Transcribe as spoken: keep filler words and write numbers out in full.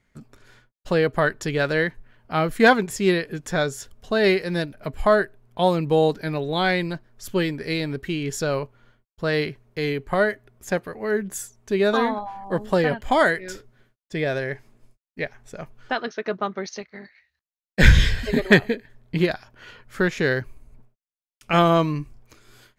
play a part together. Uh, if you haven't seen it, it has play and then a part all in bold and a line splitting the A and the P. So play a part, separate words together, Aww, or play a part cute. together. Yeah, so that looks like a bumper sticker. A good one. Yeah, for sure. Um,